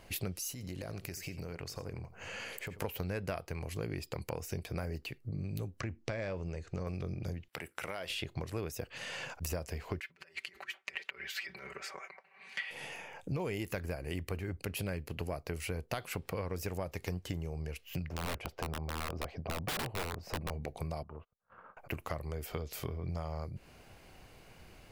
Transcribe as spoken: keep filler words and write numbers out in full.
на всі ділянки Східного Єрусалиму, щоб просто не дати можливість там палестинцям навіть ну, при певних, ну, навіть при кращих можливостях взяти хоч якусь територію Східного Єрусалиму. Ну і так далі. І починають будувати вже так, щоб розірвати континіум між двома частинами Західного берегу, з одного боку Наблус, Туль-Карми на